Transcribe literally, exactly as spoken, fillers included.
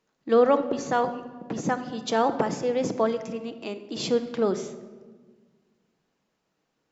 Lorong Pisau, Pisang Hijau, Pasir Ris Polyclinic and Yishun Close.